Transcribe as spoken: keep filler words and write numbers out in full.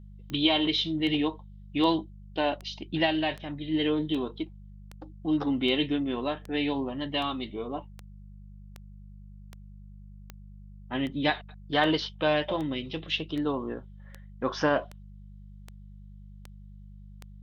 Bir yerleşimleri yok. Yolda işte ilerlerken birileri öldüğü vakit uygun bir yere gömüyorlar ve yollarına devam ediyorlar. Hani yer, yerleşik bir hayat olmayınca bu şekilde oluyor. Yoksa